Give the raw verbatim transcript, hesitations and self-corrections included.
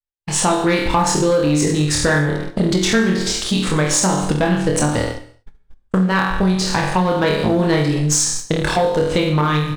I saw great possibilities in the experiment and determined to keep for myself the benefits of it. From that point, I followed my own ideas and called the thing mine.